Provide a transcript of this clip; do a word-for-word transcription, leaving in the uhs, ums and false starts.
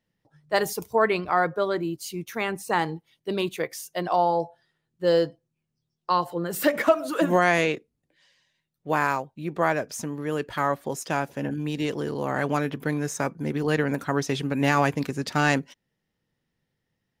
that is supporting our ability to transcend the matrix and all the awfulness that comes with it. Right. Wow. You brought up some really powerful stuff. And immediately, Laura, I wanted to bring this up maybe later in the conversation, but now I think is the time.